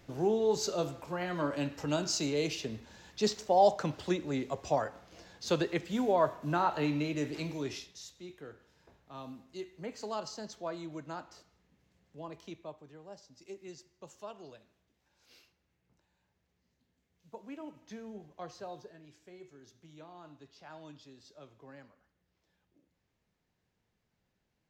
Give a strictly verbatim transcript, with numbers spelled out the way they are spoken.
rules of grammar and pronunciation just fall completely apart. So that if you are not a native English speaker, um, it makes a lot of sense why you would not want to keep up with your lessons. It is befuddling. But we don't do ourselves any favors beyond the challenges of grammar.